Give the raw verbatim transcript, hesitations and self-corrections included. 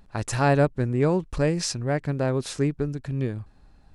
I tied up in the old place and reckoned I would sleep in the canoe.